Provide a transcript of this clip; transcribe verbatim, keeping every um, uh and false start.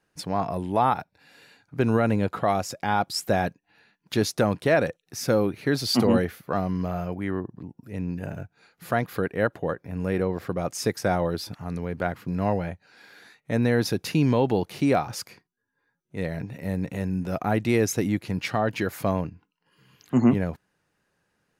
So a lot. I've been running across apps that just don't get it. So here's a story mm-hmm. from, uh, we were in uh, Frankfurt Airport and laid over for about six hours on the way back from Norway. And there's a T-Mobile kiosk there. And, and, and the idea is that you can charge your phone, mm-hmm. you know,